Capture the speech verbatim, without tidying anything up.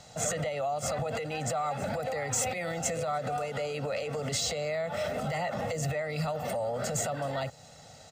Today also what their needs are, what their experiences are, the way they were able to share, that is very helpful to someone like